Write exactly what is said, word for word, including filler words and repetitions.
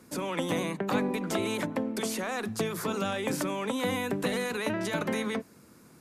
सोनिए अग जी तू शहर च फलाई सोनिए तेरे जर्दी भी